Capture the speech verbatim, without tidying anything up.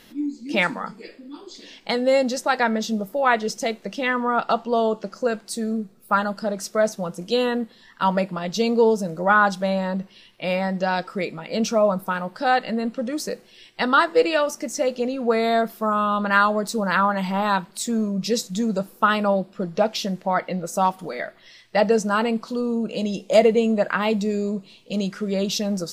camera. And then, just like I mentioned before, I just take the camera, upload the clip to Final Cut Express once again. I'll make my jingles in GarageBand and uh, create my intro in Final Cut and then produce it. And my videos could take anywhere from an hour to an hour and a half to just do the final production part in the software. That does not include any editing that I do, any creations of